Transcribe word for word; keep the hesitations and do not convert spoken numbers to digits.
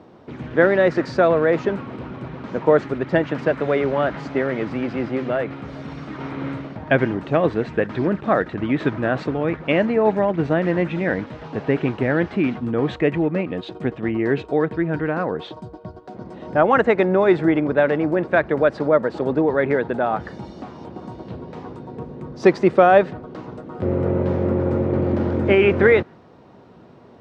Very nice acceleration. And of course, with the tension set the way you want, steering as easy as you'd like. Evinrude tells us that due in part to the use of Nasalloy and the overall design and engineering, that they can guarantee no scheduled maintenance for three years or three hundred hours. Now I want to take a noise reading without any wind factor whatsoever, so we'll do it right here at the dock. sixty-five, eighty-three.